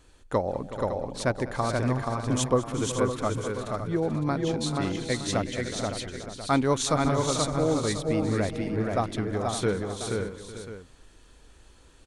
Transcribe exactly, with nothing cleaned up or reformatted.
God, God, said the Cardinal, who spoke for the first time, Your Majesty, exactly, exactly, and your supper has always been ready with that of your service.